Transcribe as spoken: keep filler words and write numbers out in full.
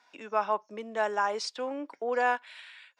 überhaupt Minderleistung oder